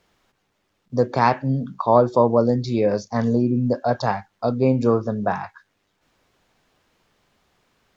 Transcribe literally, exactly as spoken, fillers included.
The captain called for volunteers and leading the attack, again drove them back.